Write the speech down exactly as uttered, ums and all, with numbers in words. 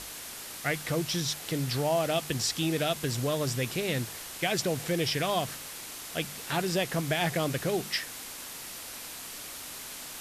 right? Coaches can draw it up and scheme it up as well as they can. Guys don't finish it off. Like, how does that come back on the coach?